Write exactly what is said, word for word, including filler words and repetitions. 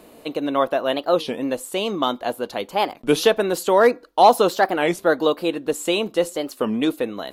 in the North Atlantic Ocean in the same month as the Titanic. The ship in the story also struck an iceberg located the same distance from Newfoundland.